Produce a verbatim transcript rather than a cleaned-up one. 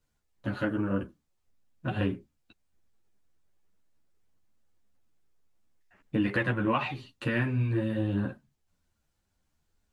كان خارج من الوريد. أهي. اللي كتب الوحي كان آه،